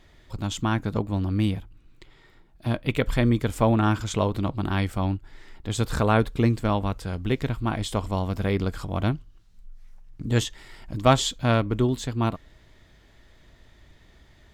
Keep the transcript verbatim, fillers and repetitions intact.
dan smaakt het ook wel naar meer. Uh, ik heb geen microfoon aangesloten op mijn iPhone, dus het geluid klinkt wel wat uh, blikkerig, maar is toch wel wat redelijk geworden. Dus het was uh, bedoeld, zeg maar,